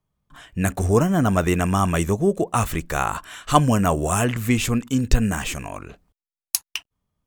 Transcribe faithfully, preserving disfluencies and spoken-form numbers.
na kũhũrana na mathĩna ma maitho gũkũ Afrika hamwe na World Vision International.